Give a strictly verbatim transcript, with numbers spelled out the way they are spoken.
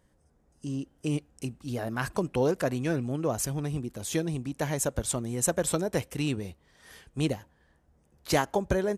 Y, y, y además con todo el cariño del mundo haces unas invitaciones, invitas a esa persona y esa persona te escribe, mira, ya compré la,